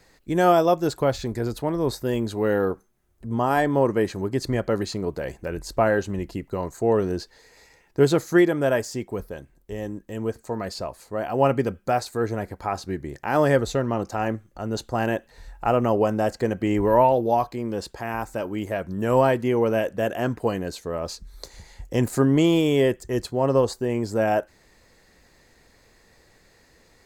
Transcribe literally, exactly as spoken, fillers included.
You know, I love this question because it's one of those things where my motivation, what gets me up every single day, that inspires me to keep going forward, is there's a freedom that I seek within and, and with for myself, right? I want to be the best version I could possibly be. I only have a certain amount of time on this planet. I don't know when that's going to be. We're all walking this path that we have no idea where that, that end point is for us. And for me, it, it's one of those things that